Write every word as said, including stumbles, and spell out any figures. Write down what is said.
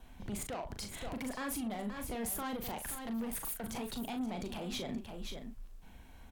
be stopped, because as you know, there are side effects and risks of taking any medication.